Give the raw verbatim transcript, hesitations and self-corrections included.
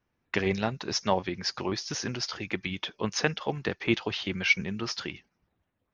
Grenland ist Norwegens größtes Industriegebiet und Zentrum der petrochemischen Industrie.